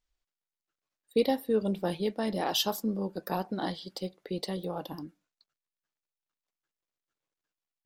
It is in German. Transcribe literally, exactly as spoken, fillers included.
Federführend war hierbei der Aschaffenburger Gartenarchitekt Peter Jordan.